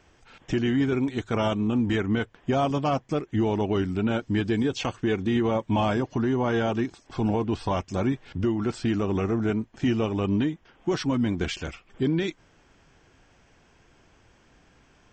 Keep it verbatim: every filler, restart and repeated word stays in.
Telewizorun ekranının bermek, ýalydatlar ýola goýuldyna Medeniýet Şahberdiýewa Maýa Kuliýewa ýaly sunugy satlary döwlet sylaglary bilen sylaglanyny goşma meňdeşler. Inni